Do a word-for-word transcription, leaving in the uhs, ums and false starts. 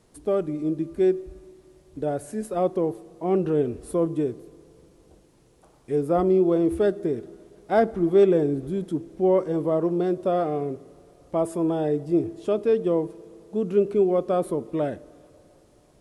Study indicate that six out of one hundred subjects examined were infected. High prevalence due to poor environmental and personal hygiene, shortage of good drinking water supply,